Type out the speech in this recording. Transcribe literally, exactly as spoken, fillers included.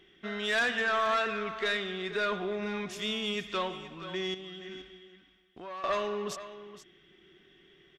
يجعل كيدهم في تضليل وأرسل